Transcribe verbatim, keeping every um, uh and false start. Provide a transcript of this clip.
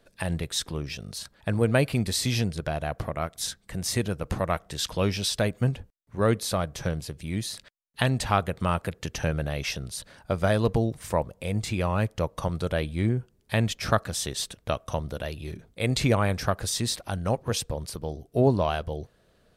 and exclusions. And when making decisions about our products, consider the product disclosure statement, roadside terms of use, and target market determinations, available from n t i dot com dot a u and truck assist dot com dot a u. N T I and Truck Assist are not responsible or liable